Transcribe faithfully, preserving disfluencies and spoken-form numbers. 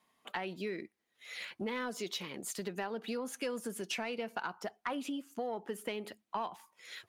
A U. Now's your chance to develop your skills as a trader for up to eighty-four percent off.